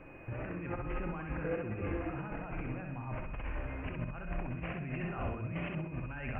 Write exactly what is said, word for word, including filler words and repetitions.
विपक्ष मानकर कहा था कि मैं महाभारत को विश्व विजेता और विश्व गुरु बनाएगा।